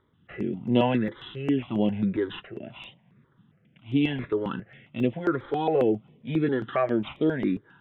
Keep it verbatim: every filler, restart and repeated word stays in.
to, knowing that He is the one who gives to us. He is the one. And if we were to follow, even in Proverbs thirty,